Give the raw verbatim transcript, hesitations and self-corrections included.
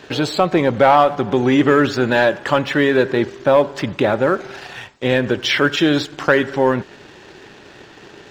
There's just something about the believers in that country that they felt together, and the churches prayed for.